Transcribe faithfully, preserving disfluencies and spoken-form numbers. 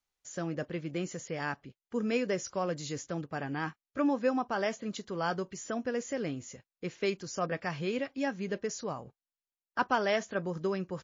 e da Previdência SEAP, por meio da Escola de Gestão do Paraná, promoveu uma palestra intitulada Opção pela Excelência, Efeitos sobre a Carreira e a Vida Pessoal. A palestra abordou a importância